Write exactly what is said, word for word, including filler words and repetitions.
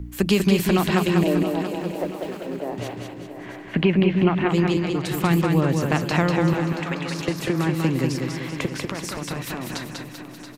Forgive me for not having known. Forgive me for not having been able to find the words at that terrible moment when you slid through my fingers to express what I felt.